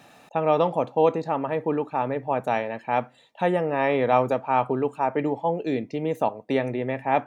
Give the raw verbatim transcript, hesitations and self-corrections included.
ทางเราต้องขอโทษที่ทำให้คุณลูกค้าไม่พอใจนะครับถ้ายังไงเราจะพาคุณลูกค้าไปดูห้องอื่นที่มีสองเตียงดีไหมครับ